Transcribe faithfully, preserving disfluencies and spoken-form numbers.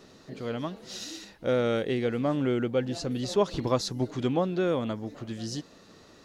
naturellement. Euh, et également le, le bal du samedi soir qui brasse beaucoup de monde, on a beaucoup de visites.